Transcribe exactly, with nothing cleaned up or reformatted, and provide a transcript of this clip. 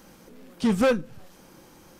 qui veulent